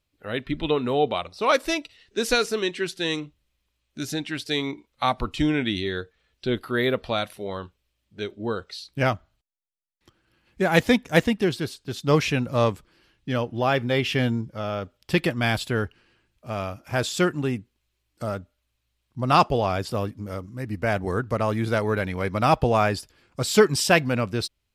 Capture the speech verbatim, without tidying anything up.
right? People don't know about him. So I think this has some interesting, this interesting opportunity here to create a platform that works. Yeah. Yeah. I think, I think there's this, this notion of, you know, Live Nation, uh, Ticketmaster, uh, has certainly, uh, monopolized, I'll, uh, maybe bad word, but I'll use that word anyway, monopolized a certain segment of this